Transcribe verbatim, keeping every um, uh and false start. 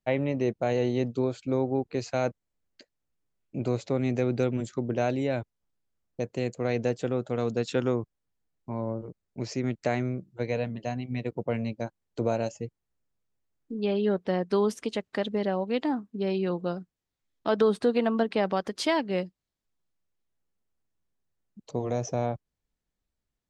Time नहीं दे पाया, ये दोस्त लोगों के साथ। दोस्तों ने इधर उधर मुझको बुला लिया, कहते हैं थोड़ा इधर चलो थोड़ा उधर चलो, और उसी में टाइम वगैरह मिला नहीं मेरे को पढ़ने का दोबारा से। यही होता है, दोस्त के चक्कर में रहोगे ना, यही होगा। और दोस्तों के नंबर क्या बहुत अच्छे आ गए? थोड़ा सा